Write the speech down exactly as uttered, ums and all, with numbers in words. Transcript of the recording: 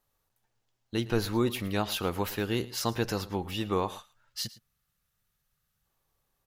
Leipäsuo est une gare sur la voie ferrée Saint-Pétersbourg-Wyborg, située